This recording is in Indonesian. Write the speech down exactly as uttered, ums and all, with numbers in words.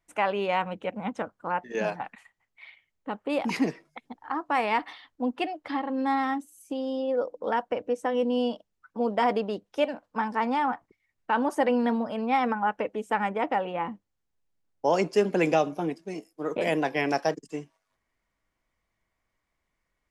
sekali ya mikirnya coklat. Iya. Enggak. Tapi apa ya? Mungkin karena si lape pisang ini mudah dibikin, makanya kamu sering nemuinnya emang lape pisang aja kali ya? Oh, itu yang paling gampang. Itu menurutku Oke. enak-enak aja sih.